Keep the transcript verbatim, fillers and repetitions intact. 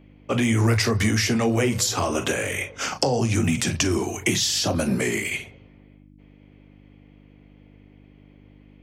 Bloody retribution awaits, Holiday. All you need to do is summon me.